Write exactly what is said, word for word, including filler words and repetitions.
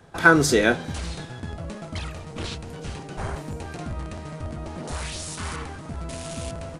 Pansear.